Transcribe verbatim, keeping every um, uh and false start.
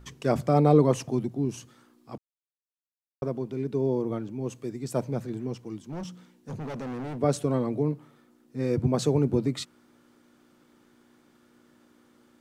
και αυτά ανάλογα στους κωδικούς αποτελείται ο Οργανισμός Παιδική Σταθμή Αθλητισμός Πολιτισμός, έχουν κατανοηθεί βάσει των αναγκών ε, που μας έχουν υποδείξει.